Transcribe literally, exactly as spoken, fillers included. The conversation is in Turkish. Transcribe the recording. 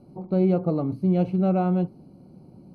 Noktayı yakalamışsın. Yaşına rağmen